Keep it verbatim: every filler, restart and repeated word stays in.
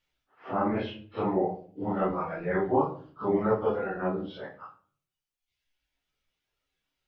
Fa més temor una mala llegua que una pedregada en sec.